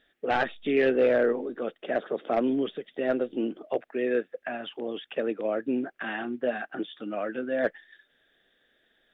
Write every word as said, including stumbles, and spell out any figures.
Last year there we got Castlefan was extended and upgraded, as was Kelly Garden and uh, and Stonarda there.